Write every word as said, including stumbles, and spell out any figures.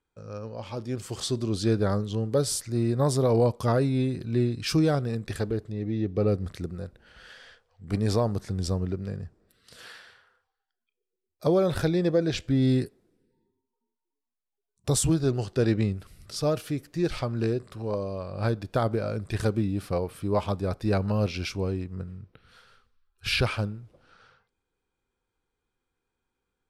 أحد ينفخ صدره زيادة عن اللزوم، بس لنظرة واقعية لشو يعني انتخابات نيابية ببلد مثل لبنان بنظام مثل النظام اللبناني. أولا خليني بلش بتصويت المغتربين. صار في كتير حملات وهيدي تعبئة انتخابية، ففي واحد يعطيها مارج شوي من الشحن